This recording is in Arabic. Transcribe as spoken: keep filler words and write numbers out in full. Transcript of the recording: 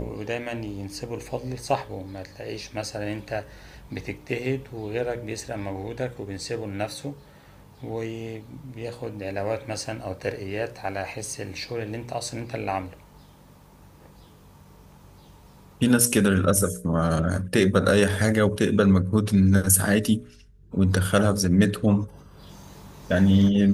ودايما ينسبوا الفضل لصاحبه، ما تلاقيش مثلا انت بتجتهد وغيرك بيسرق مجهودك وبينسبه لنفسه وبياخد علاوات مثلا او ترقيات على حس الشغل اللي انت اصلا انت اللي عامله. في ناس كده للأسف ما بتقبل أي حاجة وبتقبل مجهود الناس عادي وتدخلها في ذمتهم يعني.